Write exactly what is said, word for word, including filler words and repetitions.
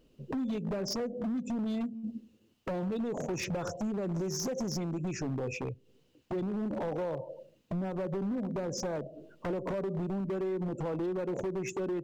این یک درصد میتونه عامل خوشبختی و لذت زندگیشون باشه. یعنی اون آقا نود و نه درصد حالا کار بیرون داره، مطالعه برای خودش داره،